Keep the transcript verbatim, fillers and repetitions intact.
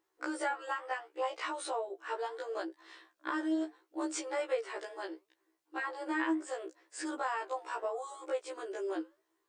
गोजाम लांदां लाइट हाउसआव हाबलांदोंमोन आरो उनथिं नायबाय थादोंमोन मानोना आंजों सोरबा दंफाबावो बायदि मोनदोंमोन।